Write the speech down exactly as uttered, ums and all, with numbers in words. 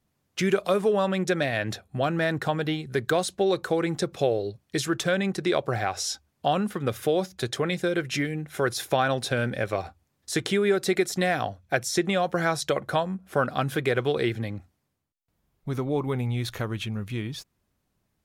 Due to overwhelming demand, one-man comedy The Gospel According to Paul is returning to the Opera House, on from the fourth to twenty-third of June for its final term ever. Secure your tickets now at sydney opera house dot com for an unforgettable evening. With award-winning news coverage and reviews,